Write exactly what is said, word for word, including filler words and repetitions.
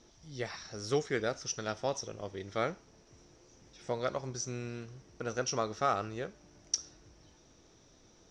Ja, so viel dazu. Schneller Forza dann auf jeden Fall. Ich habe vorhin gerade noch ein bisschen... bin das Rennen schon mal gefahren hier.